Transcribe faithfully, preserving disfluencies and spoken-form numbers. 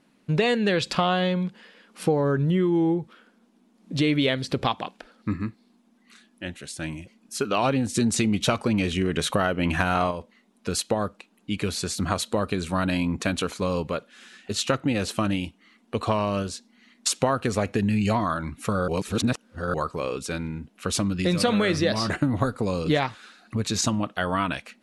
Then there's time for new J V Ms to pop up. Mm-hmm. Interesting. So the audience didn't see me chuckling as you were describing how the Spark ecosystem, how Spark is running TensorFlow, but it struck me as funny because Spark is like the new Yarn for, well, for workloads and for some of these in some ways, yes, modern workloads, yeah, which is somewhat ironic.